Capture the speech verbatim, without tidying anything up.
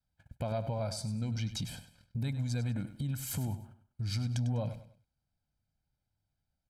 par rapport à son objectif. Dès que vous avez le « il faut »,« je dois »,